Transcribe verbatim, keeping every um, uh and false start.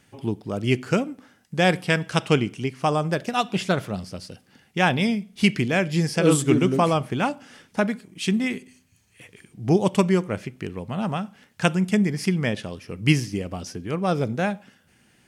yokluklar, yıkım derken Katoliklik falan derken altmışlar Fransa'sı. Yani hippiler, cinsel özgürlük, özgürlük falan filan. Tabii şimdi bu otobiyografik bir roman ama kadın kendini silmeye çalışıyor. Biz diye bahsediyor. Bazen de